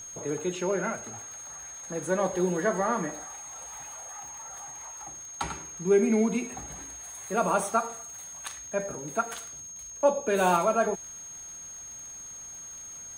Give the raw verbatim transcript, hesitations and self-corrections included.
Anche perché ci vuole un attimo. Mezzanotte uno c'ha fame. Due minuti e la pasta è pronta. Oppela, guarda come...